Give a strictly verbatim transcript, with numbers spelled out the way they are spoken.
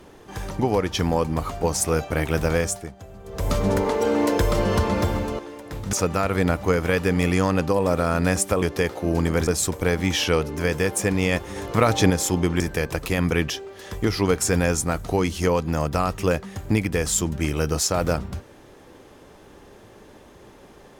Govorit ćemo odmah posle pregleda vesti. Sa Darwina koje vrede milione dolara nestali teku univerzite su pre više od dve decenije, vraćene su u biblioteka Cambridge. Još uvek se ne zna ko ih je odneo odatle, ni gde su bile do sada.